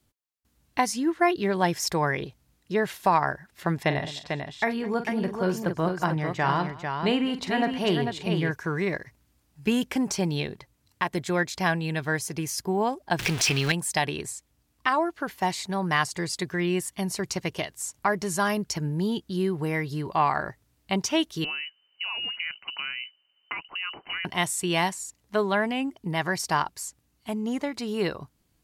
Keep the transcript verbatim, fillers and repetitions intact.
As you write your life story, you're far from finished. finished. Are you looking Are you to close looking the book, close on, the your book on your job? Maybe turn Maybe a page, turn a page in your career. Be continued at the Georgetown University School of Continuing Studies. Our professional master's degrees and certificates are designed to meet you where you are and take you. On S C S, the learning never stops, and neither do you.